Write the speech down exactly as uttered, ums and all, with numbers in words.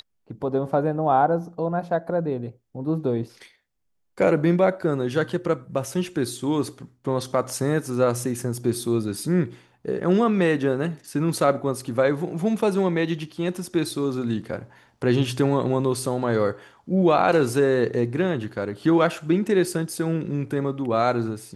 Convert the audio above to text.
Que podemos fazer no Aras ou na chácara dele. Um dos dois. Cara, bem bacana. Já que é para bastante pessoas, para umas quatrocentas a seiscentas pessoas assim, é é uma média, né? Você não sabe quantos que vai. V- Vamos fazer uma média de quinhentas pessoas ali, cara, pra gente ter uma, uma noção maior. O Aras é, é grande, cara, que eu acho bem interessante ser um, um tema do Aras, assim.